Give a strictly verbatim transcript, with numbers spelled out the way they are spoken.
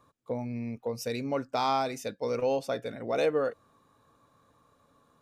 con, con ser inmortal y ser poderosa y tener whatever.